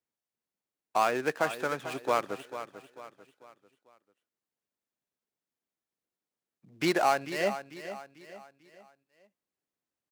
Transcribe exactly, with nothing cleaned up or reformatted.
Ailede kaç tane çocuk vardır? Bir anne,